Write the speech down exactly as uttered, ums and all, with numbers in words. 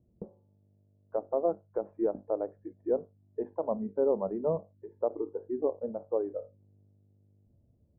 Cazada casi hasta la extinción, este mamífero marino está protegido en la actualidad.